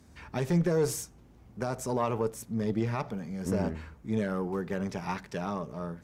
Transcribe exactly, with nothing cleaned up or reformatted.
I think there's, that's a lot of what's maybe happening is mm. that, you know, we're getting to act out our